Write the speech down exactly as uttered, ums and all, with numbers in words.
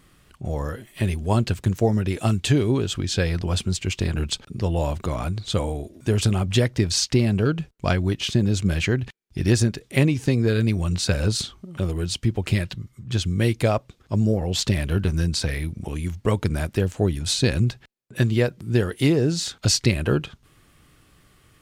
or any want of conformity unto, as we say in the Westminster Standards, the law of God. So there's an objective standard by which sin is measured. It isn't anything that anyone says. In other words, people can't just make up a moral standard and then say, well, you've broken that, therefore you've sinned. And yet there is a standard.